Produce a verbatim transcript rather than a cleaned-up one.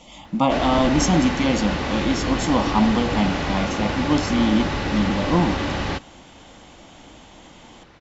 But uh, Nissan G T R is, a, uh, is also a humble kind of car. It's like people see it and they'll be like, oh,